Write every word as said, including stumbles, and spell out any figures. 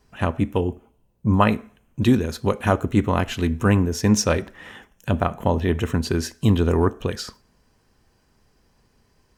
how people might do this. What, how could people actually bring this insight about qualitative differences into their workplace?